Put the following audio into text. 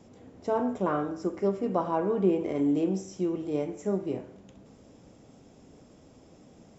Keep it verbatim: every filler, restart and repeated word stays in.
John Clang Zulkifli Baharudin and Lim Swee Lian Sylvia